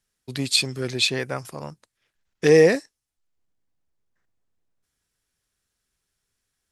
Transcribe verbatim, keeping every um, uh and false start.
olduğu için böyle şeyden falan. E